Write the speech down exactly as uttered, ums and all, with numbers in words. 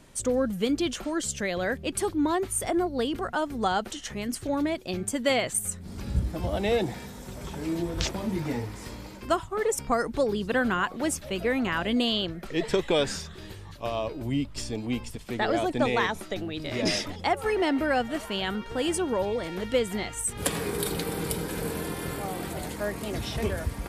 stored vintage horse trailer, it took months and a labor of love to transform it into this. Come on in. I'll show you where the fun begins. The hardest part, believe it or not, was figuring out a name. It took us uh, weeks and weeks to figure out the name. That was like the last thing we did. Yeah. Every member of the fam plays a role in the business. Oh, it's like a hurricane of sugar.